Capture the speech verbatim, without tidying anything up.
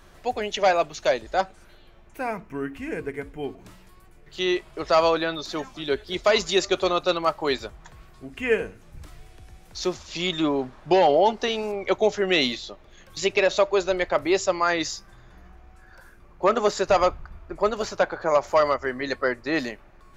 pouco a gente vai lá buscar ele, tá? Tá, por quê daqui a pouco? Que eu tava olhando o seu filho aqui, faz dias que eu tô notando uma coisa. O quê? Seu filho... Bom, ontem eu confirmei isso. Pensei que era só coisa da minha cabeça, mas... Quando você tava... Quando você tá com aquela forma vermelha perto dele,